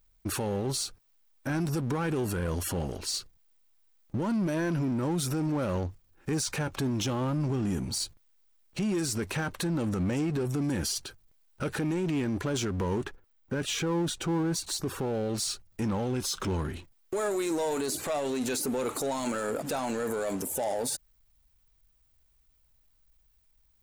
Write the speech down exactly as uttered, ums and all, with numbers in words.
falls, and the bridal veil falls. One man who knows them well is Captain John Williams. He is the captain of the Maid of the Mist, a Canadian pleasure boat that shows tourists the falls in all its glory. Where we load is probably just about a kilometer downriver of the falls.